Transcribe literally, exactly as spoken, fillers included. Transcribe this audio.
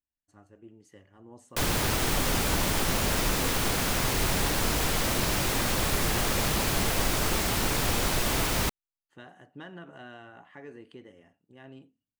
على سبيل المثال هنوصل فأتمنى بقى حاجة زي كده يعني يعني